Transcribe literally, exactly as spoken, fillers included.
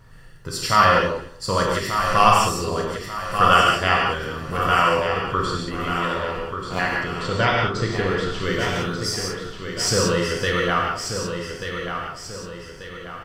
this child. So like it's possible for that to happen without the person being active. So that particular situation is silly that they would out silly that they would out silly that they would out.